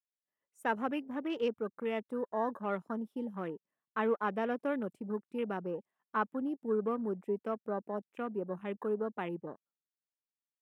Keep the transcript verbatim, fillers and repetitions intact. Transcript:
স্বাভাৱিকভাৱে এই প্ৰক্ৰিয়াটো অঘৰ্ষণশীল হয় আৰু আদালতৰ নথিভুক্তিৰ বাবে আপুনি পূৰ্ব মুদ্ৰিত প্ৰ পত্ৰ ব্যৱহাৰ কৰিব পাৰিব।